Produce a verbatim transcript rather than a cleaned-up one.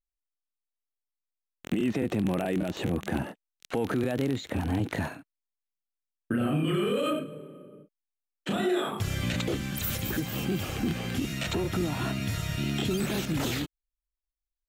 見せてもらいましょうか。僕が出るしかないか。ランブルファイヤー。僕は君たちに